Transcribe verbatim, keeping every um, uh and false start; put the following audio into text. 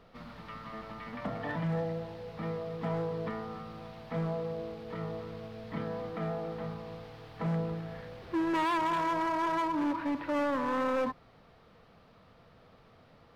ما خطاب